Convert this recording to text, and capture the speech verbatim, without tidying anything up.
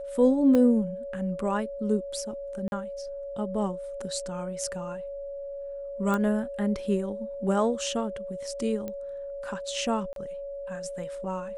Full moon and bright loops up the night above the starry sky. Runner and heel, well shod with steel, cut sharply as they fly.